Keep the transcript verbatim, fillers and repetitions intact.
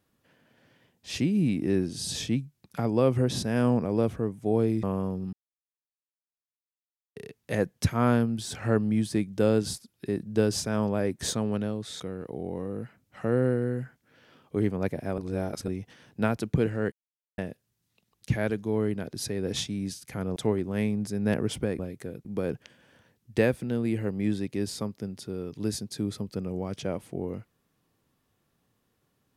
She is, she, I love her sound. I love her voice. Um, at times her music does, it does sound like someone else or, or her, or even like an Alex Ashley. Not to put her in that category, not to say that she's kind of Tory Lanez in that respect, like, uh, but definitely her music is something to listen to, something to watch out for.